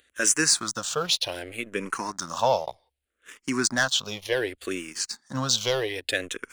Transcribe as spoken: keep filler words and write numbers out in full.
As this was the first time he'd been called to the hall, he was naturally very pleased, and was very attentive.